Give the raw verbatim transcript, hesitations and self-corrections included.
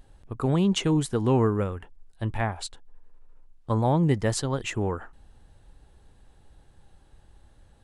But Gawain chose the lower road and passed along the desolate shore.